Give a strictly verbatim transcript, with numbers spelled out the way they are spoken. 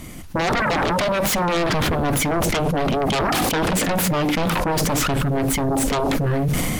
Neben dem internationalen Reformationsdenkmal in Genf gilt es als weltweit größtes Reformationsdenkmal.